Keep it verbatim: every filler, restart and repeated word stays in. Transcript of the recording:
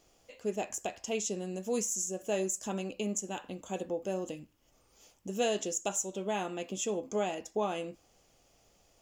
with expectation in the voices of those coming into that incredible building. The vergers bustled around, making sure bread, wine,